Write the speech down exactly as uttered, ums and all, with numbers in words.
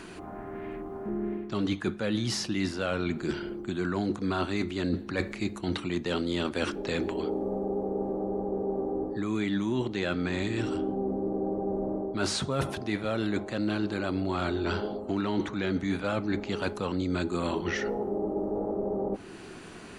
Tandis que pâlissent les algues, que de longues marées viennent plaquer contre les dernières vertèbres. L'eau est lourde et amère. Ma soif dévale le canal de la moelle, roulant tout l'imbuvable qui racornit ma gorge.